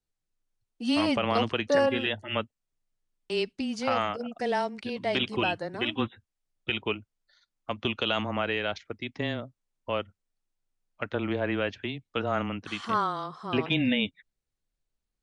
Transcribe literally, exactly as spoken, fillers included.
हाँ, ये परमाणु परीक्षण के डॉक्टर लिए हम। एपीजे हाँ, अब्दुल कलाम के टाइम की बिल्कुल बात है ना? बिल्कुल बिल्कुल। अब्दुल कलाम हमारे राष्ट्रपति थे, और अटल बिहारी वाजपेयी प्रधानमंत्री थे। हाँ हाँ। लेकिन नहीं,